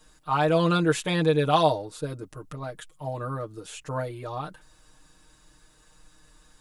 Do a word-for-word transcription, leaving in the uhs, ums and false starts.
"I don't understand it at all," said the perplexed owner of the stray yacht.